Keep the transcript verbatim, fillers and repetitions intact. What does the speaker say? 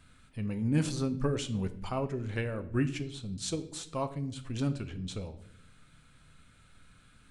A magnificent person with powdered hair, breeches, and silk stockings presented himself.